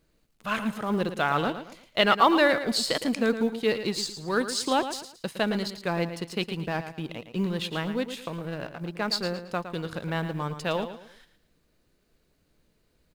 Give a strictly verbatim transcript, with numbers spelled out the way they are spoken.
Waarom veranderen talen? En een ander ontzettend leuk boekje is Word Slut, A Feminist Guide to Taking Back the English Language van de Amerikaanse taalkundige Amanda Montell.